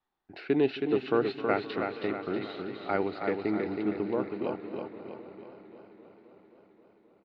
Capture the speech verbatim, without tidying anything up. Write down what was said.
I finished the first batch of papers I was getting into the workflow.